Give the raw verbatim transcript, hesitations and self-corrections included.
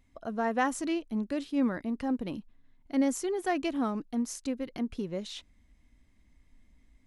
of vivacity and good humor in company, and as soon as I get home am stupid and peevish.